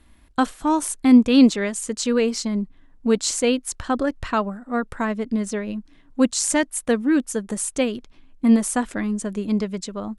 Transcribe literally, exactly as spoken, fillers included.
A false and dangerous situation, which sates public power or private misery, which sets the roots of the state in the sufferings of the individual.